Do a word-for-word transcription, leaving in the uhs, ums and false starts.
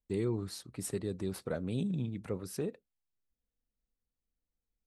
Deus, o que seria Deus para mim e para você?